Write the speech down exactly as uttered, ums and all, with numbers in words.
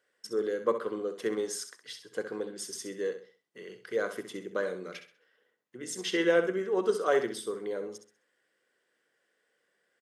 Böyle bakımlı, temiz, işte takım elbisesiyle, eee, kıyafetiyle bayanlar. Bizim şeylerde bir o da ayrı bir sorun yalnız.